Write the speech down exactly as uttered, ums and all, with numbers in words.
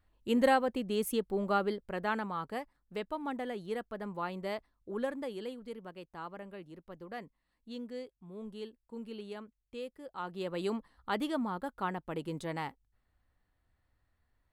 இந்திராவதி தேசியப் பூங்காவில் பிரதானமாக வெப்பமண்டல ஈரப்பதம் வாய்ந்த உலர்ந்த இலையுதிர் வகைத் தாவரங்கள் இருப்பதுடன் இங்கு மூங்கில், குங்கிலியம், தேக்கு ஆகியவையும் அதிகமாகக் காணப்படுகின்றன.